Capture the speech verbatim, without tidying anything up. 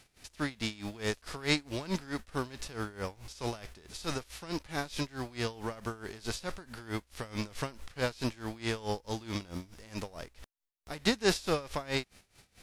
three D with create one group per material selected. So the front passenger wheel rubber is a separate group from the front passenger wheel aluminum and the like. I did this so if I